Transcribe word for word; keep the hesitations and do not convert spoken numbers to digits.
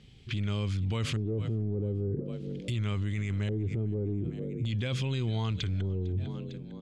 You know, if boyfriend, girlfriend, whatever, you know, if you're gonna get married to somebody, you definitely want to know